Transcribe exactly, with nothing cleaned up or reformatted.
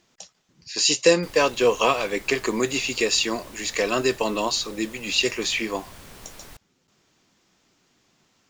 Ce système perdurera avec quelques modifications jusqu'à l'indépendance au début du siècle suivant.